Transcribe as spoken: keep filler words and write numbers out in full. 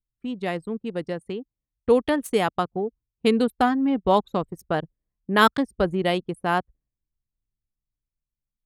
فی جائزوں کی وجہ سے ٹوٹل سیاپا کو ہندوستان میں باکس آفس پر ناقص پذیرائی کے ساتھ